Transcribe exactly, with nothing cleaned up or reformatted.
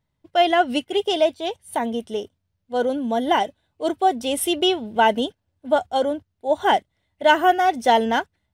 पहिला विक्री केल्याचे सांगितले. वरून मल्हार उर्फ जेसीबी वाणी व अरुण पोहार राहणार जालना